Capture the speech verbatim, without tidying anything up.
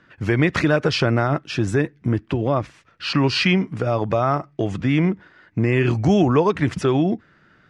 ומתחילת השנה, שזה מטורף, שלושים וארבעה עובדים נהרגו, לא רק נפצעו,